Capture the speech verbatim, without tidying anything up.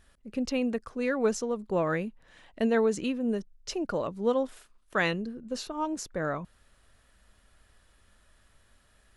It contained the clear whistle of glory, and there was even the tinkle of little friend the song sparrow.